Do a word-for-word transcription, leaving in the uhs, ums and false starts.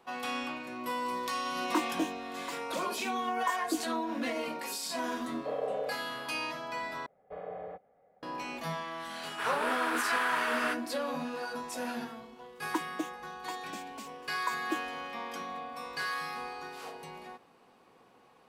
Close your eyes, don't make a sound. Hold on tight and don't look down.